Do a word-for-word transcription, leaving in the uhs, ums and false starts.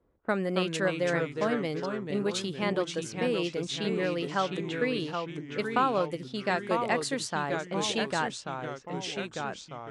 From the nature of their employment, in which he handled the spade and she merely held the tree, it followed that he got good exercise and she got